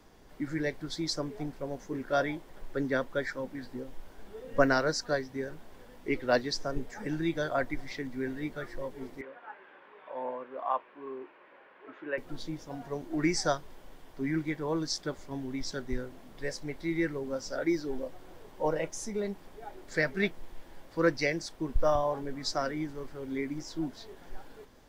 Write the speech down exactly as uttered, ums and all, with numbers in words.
If you like to see something from a Fulkari, Punjab ka shop is there. Banaras ka is there. एक Rajasthan jewellery का artificial jewellery का shop is there. और आप if you like to C some from Orissa तो you will get all stuff from Orissa there. Dress material होगा, साड़ीज होगा और excellent fabric for a gents kurta और मे बी साड़ीज और फॉर लेडीज सूट्स.